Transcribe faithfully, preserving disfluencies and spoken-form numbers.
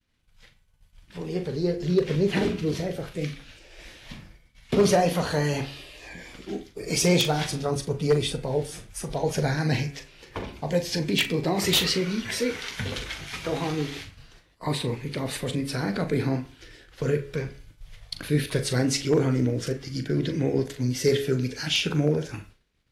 Wo lieber, lieber, lieber nicht haben, weil es einfach, dann, weil es einfach äh, sehr schwer zu transportieren ist, sobald, sobald es Rahmen hat. Aber jetzt zum Beispiel, das war eine Serie gewesen. Da habe ich, also ich darf es fast nicht sagen, aber ich habe vor etwa fünfzehn, zwanzig Jahren habe ich mal solche Bilder gemalt, wo ich sehr viel mit Asche gemalt habe.